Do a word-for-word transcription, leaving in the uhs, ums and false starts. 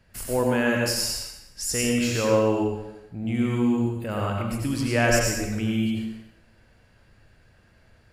format, same show, new, uh, enthusiastic me.